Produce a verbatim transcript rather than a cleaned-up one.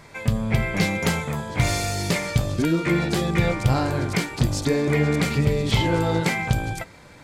Building an empire takes dedication.